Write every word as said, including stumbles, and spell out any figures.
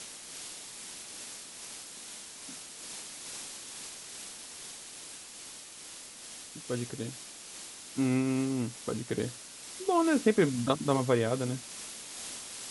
Pode crer. Hum, pode crer. Bom, né? Sempre dá, dá uma variada, né?